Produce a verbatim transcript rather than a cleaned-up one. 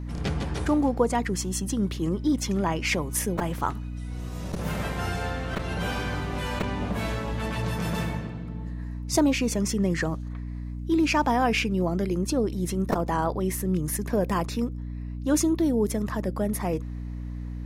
中国国家主席习近平疫情来首次外访。下面是详细内容。伊丽莎白二世女王的灵柩已经到达威斯敏斯特大厅，游行队伍将她的棺材